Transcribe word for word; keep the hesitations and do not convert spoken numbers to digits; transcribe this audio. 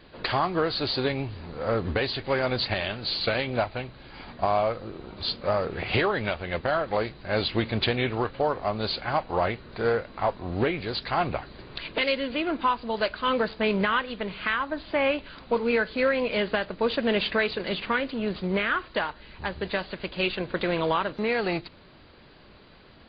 Congress is sitting uh, basically on its hands, saying nothing, uh, uh, hearing nothing, apparently, as we continue to report on this outright uh, outrageous conduct. And it is even possible that Congress may not even have a say. What we are hearing is that the Bush administration is trying to use NAFTA as the justification for doing a lot of nearly